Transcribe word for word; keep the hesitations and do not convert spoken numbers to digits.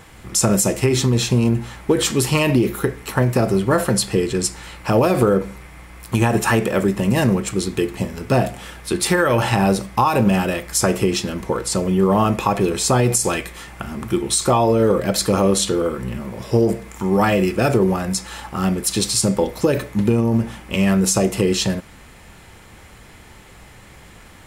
Summit Citation Machine, which was handy. It cr- cranked out those reference pages. However, you had to type everything in, which was a big pain in the butt. Zotero has automatic citation import. So when you're on popular sites like um, Google Scholar or EBSCOhost or you know a whole variety of other ones, um, it's just a simple click, boom, and the citation